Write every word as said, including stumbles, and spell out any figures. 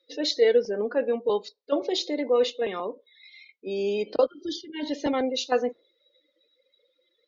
festeiros. Eu nunca vi um povo tão festeiro igual o espanhol. E todos os finais de semana eles fazem